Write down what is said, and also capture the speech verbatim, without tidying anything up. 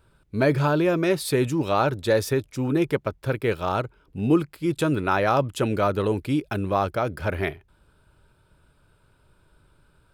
میگھالیہ میں سیجو غار جیسے چونے کے پتھر کے غار ملک کی چند نایاب چمگادڑوں کی انواع کا گھر ہیں۔